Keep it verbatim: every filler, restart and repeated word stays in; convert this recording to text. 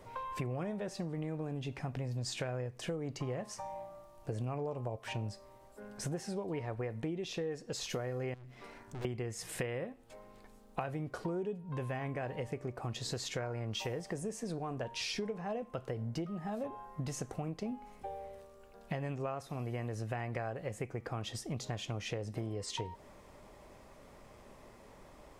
If you want to invest in renewable energy companies in Australia through E T Fs, there's not a lot of options. So this is what we have. We have BetaShares Australian Leaders Fair. I've included the Vanguard Ethically Conscious Australian shares because this is one that should have had it, but they didn't have it. Disappointing. And then the last one on the end is Vanguard Ethically Conscious International Shares V E S G.